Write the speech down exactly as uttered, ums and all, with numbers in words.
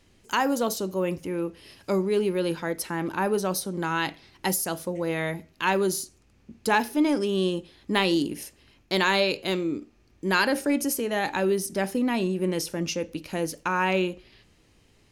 I was also going through a really, really hard time. I was also not as self-aware. I was definitely naive. And I am not afraid to say that I was definitely naive in this friendship because I